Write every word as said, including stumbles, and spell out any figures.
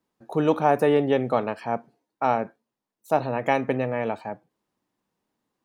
คุณลูกค้าใจเย็นๆก่อนนะครับอ่าสถานการณ์เป็นยังไงเหรอครับ